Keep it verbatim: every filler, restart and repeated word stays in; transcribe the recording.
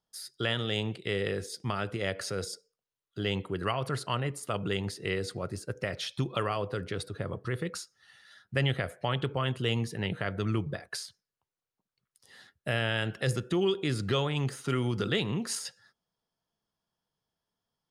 LAN link is multi-access link with routers on it. Sublinks is what is attached to a router just to have a prefix. Then you have point-to-point links, and then you have the loopbacks. And as the tool is going through the links,